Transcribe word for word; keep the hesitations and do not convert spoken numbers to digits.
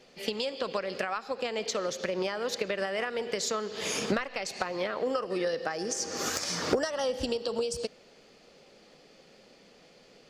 Por el trabajo que han hecho los premiados, que verdaderamente son marca España, un orgullo de país. Un agradecimiento muy especial